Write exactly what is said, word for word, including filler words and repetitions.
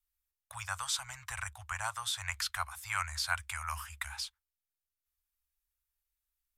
cuidadosamente recuperados en excavaciones arqueológicas.